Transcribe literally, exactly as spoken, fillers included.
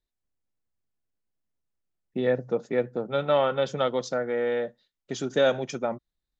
Cierto, cierto. No, no, no es una cosa que, que suceda mucho tampoco.